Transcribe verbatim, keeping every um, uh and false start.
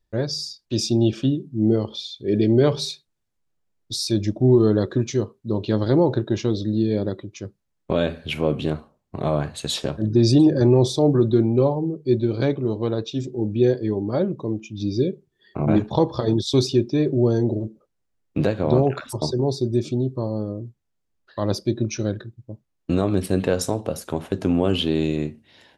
S, qui signifie mœurs. Et les mœurs, c'est du coup euh, la culture. Donc il y a vraiment quelque chose lié à la culture. Ouais, je vois bien. Ah ouais, c'est sûr. Elle désigne un ensemble de normes et de règles relatives au bien et au mal, comme tu disais, mais Ouais, propres à une société ou à un groupe. d'accord, Donc intéressant. forcément, c'est défini par, euh, par l'aspect culturel quelque part. Non, mais c'est intéressant parce qu'en fait, moi, j'ai